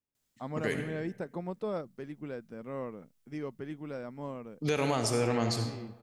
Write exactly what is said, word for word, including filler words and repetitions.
Amor a Ok. primera vista, como toda película de terror, digo, película de amor, De romance, de romance. sí.